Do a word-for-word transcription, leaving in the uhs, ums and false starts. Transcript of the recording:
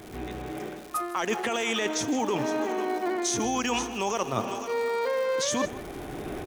അടുക്കളയിലെ ചൂടും ചൂരും നുകർന്ന്